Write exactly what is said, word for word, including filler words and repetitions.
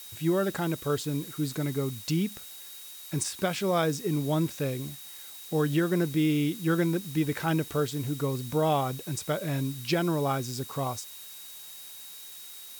If you are the kind of person who's going to go deep and specialize in one thing, or you're going to be you're going to be the kind of person who goes broad and spe- and generalizes across.